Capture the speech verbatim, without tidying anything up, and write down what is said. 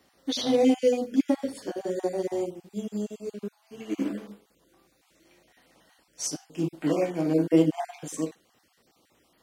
j'ai bien venir. Ce qui plaît dans le ménage, c'est